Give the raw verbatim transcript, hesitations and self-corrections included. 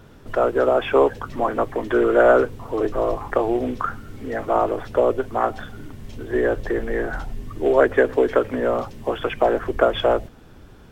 A tárgyalások majd napon dől el, hogy a tagunk milyen választ ad. Mácz zé er té-nél óhajtja folytatni a vastas pályafutását.